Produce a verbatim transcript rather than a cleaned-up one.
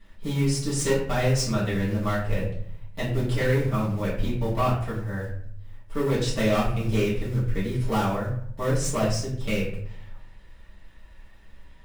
He used to sit by his mother in the market, and would carry home what people bought from her, for which they often gave him a pretty flower or a slice of cake,